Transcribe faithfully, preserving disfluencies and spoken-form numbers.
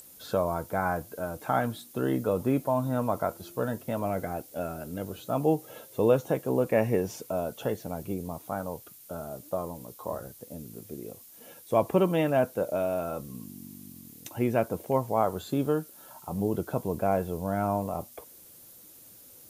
So I got uh, times three, go deep on him. I got the sprinter cam, and I got uh, never stumble. So let's take a look at his uh, traits, and I'll give you my final uh, thought on the card at the end of the video. So I put him in at the, um, he's at the fourth wide receiver. I moved a couple of guys around. I